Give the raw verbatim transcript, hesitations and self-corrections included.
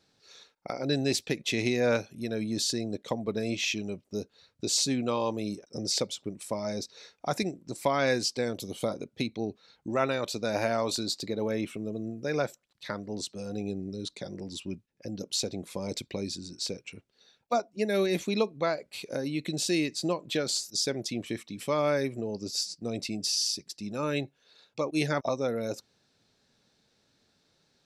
And in this picture here, you know, you're seeing the combination of the, the tsunami and the subsequent fires. I think the fires down to the fact that people ran out of their houses to get away from them, and they left candles burning, and those candles would end up setting fire to places, et cetera. But, you know, if we look back, uh, you can see it's not just the seventeen fifty-five nor the nineteen sixty-nine, but we have other earthquakes.